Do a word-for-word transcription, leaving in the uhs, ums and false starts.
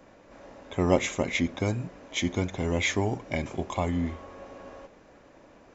Karaage Fried Chicken Chicken Casserole and Okayu